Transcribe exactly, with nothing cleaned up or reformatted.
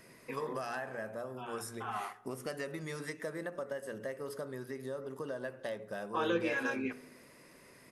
वो बाहर रहता है वो हाँ मोस्टली। हाँ। उसका जब भी म्यूजिक का भी ना पता चलता है कि उसका म्यूजिक जो है बिल्कुल अलग टाइप का है, वो अलग ही इंडिया से। अलग ही।